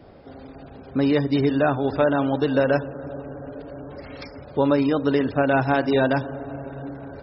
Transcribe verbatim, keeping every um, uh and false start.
من يهده الله فلا مضل له ومن يضلل فلا هادي له